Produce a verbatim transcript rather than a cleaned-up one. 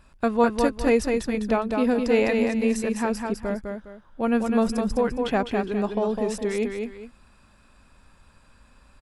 of what took place between Don Quixote and his niece and housekeeper, one of the most important chapters in the whole history.